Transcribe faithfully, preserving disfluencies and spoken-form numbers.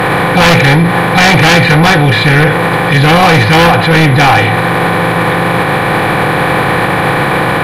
Bacon, pancakes and maple syrup is a nice start to any day.